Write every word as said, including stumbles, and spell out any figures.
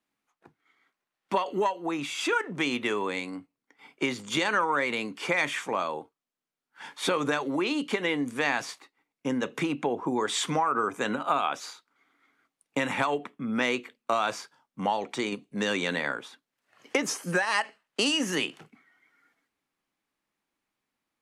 But what we should be doing is generating cash flow so that we can invest in the people who are smarter than us and help make us multi-millionaires. It's that easy.